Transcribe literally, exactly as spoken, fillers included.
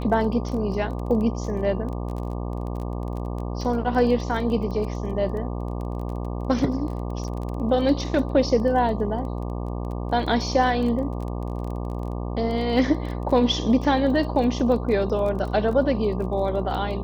Ben gitmeyeceğim. O gitsin dedim. Sonra hayır sen gideceksin dedi. Bana çöp poşeti verdiler. Ben aşağı indim. Ee, komşu, bir tane de komşu bakıyordu orada. Araba da girdi bu arada aynı